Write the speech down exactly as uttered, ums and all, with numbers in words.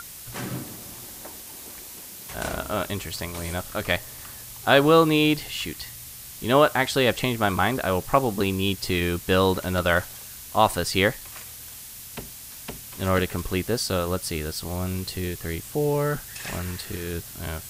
Uh, uh, interestingly enough. Okay. I will need... Shoot. You know what? Actually, I've changed my mind. I will probably need to build another office here in order to complete this. So let's see. That's one, two, three, four. One, two, uh,